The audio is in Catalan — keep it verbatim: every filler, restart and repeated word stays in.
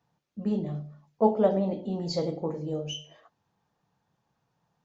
Vine, oh clement i misericordiós!